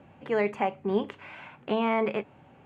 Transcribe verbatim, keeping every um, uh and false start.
particular technique, and it